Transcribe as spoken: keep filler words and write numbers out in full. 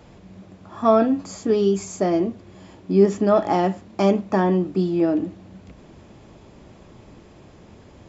Hon Sui Sen, Yusnor Ef and Tan Biyun.